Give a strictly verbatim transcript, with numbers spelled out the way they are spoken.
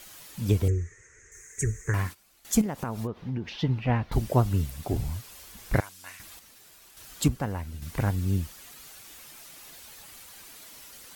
Giờ đây, chúng ta chính là tạo vật được sinh ra thông qua miệng của Brahma. Chúng ta là những Brahmi.